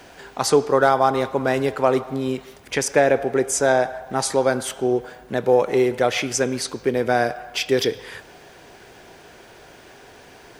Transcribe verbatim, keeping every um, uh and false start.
a jsou prodávány jako méně kvalitní v České republice, na Slovensku nebo i v dalších zemích skupiny vé čtyři.